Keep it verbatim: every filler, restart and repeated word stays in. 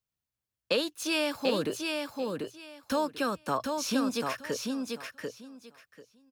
エイチエー ホール、東京都新宿区。